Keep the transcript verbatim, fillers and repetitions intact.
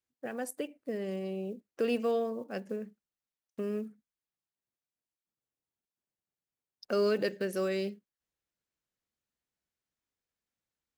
Ramasteak rồi Tulivo à, tu ừm. Ừ, đợt vừa rồi